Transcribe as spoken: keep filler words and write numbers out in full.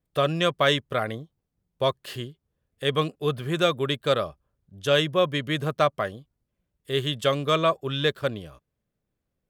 ସ୍ତନ୍ୟପାୟୀ ପ୍ରାଣୀ, ପକ୍ଷୀ ଏବଂ ଉଦ୍ଭିଦଗୁଡ଼ିକର ଜୈବ ବିବିଧତା ପାଇଁ ଏହି ଜଙ୍ଗଲ ଉଲ୍ଲେଖନୀୟ ।